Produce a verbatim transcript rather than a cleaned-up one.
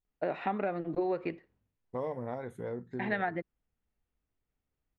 حمرا من جوه كده. اه ما انا عارف، هي قالت احنا ما لي. عندنا.